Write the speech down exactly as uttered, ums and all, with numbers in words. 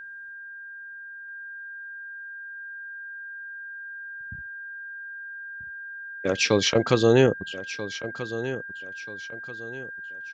Ya çalışan kazanıyor. Ya çalışan kazanıyor. Ya çalışan kazanıyor. Ya